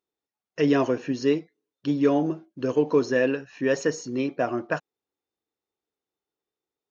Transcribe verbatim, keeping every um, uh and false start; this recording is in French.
Ayant refusé, Guillaume de Rocozels fut assassiné par un partisan.